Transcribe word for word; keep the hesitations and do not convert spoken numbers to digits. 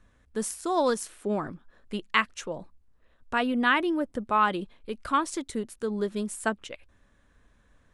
The soul is form, the actual. By uniting with the body, it constitutes the living subject.